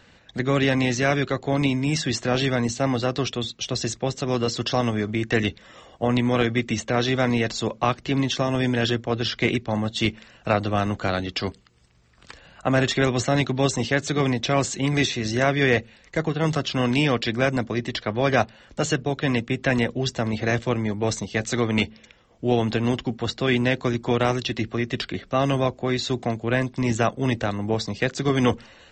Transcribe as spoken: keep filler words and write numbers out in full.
Gregorian je izjavio kako oni nisu istraživani samo zato što, što se ispostavilo da su članovi obitelji. Oni moraju biti istraživani jer su aktivni članovi mreže podrške i pomoći Radovanu Karadžiću. Američki veleposlanik u Bosni i Hercegovini Charles English izjavio je kako trenutačno nije očigledna politička volja da se pokrene pitanje ustavnih reformi u Bosni i Hercegovini. U ovom trenutku postoji nekoliko različitih političkih planova koji su konkurentni za unitarnu Bosnu i Hercegovinu,